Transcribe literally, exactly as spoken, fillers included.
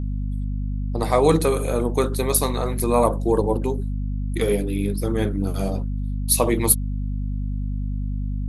انا حاولت، انا كنت مثلا انزل العب كوره برضو، يعني زمان آه، اصحابي مثلا